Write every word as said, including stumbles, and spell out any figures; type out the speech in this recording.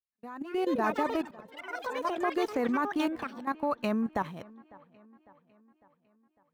ᱨᱟᱱᱤ ᱨᱮᱱ ᱨᱟᱡᱟ ᱵᱮᱜᱚᱨ ᱚᱠᱟ ᱠᱚᱜᱮ ᱥᱮᱨᱢᱟᱠᱤᱭᱟᱹ ᱠᱷᱟᱡᱽᱱᱟ ᱠᱚ ᱮᱢ ᱛᱟᱦᱮᱸᱫ᱾